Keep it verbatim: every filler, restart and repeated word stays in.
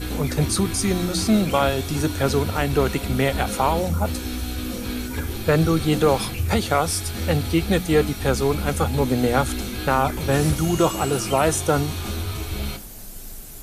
und hinzuziehen müssen, weil diese Person eindeutig mehr Erfahrung hat. Wenn du jedoch Pech hast, entgegnet dir die Person einfach nur genervt: Na, wenn du doch alles weißt, dann